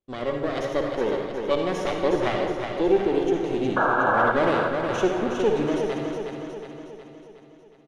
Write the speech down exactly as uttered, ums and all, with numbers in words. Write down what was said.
समारंभ आसतात पळय तेन्ना साकर भात तरेतरेच्यो खिरी मणगणें अशे खुबशे जिनस